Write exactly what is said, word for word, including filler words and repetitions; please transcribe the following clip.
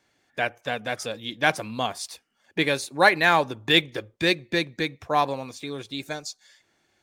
That that that's a that's a must, because right now the big the big big big problem on the Steelers defense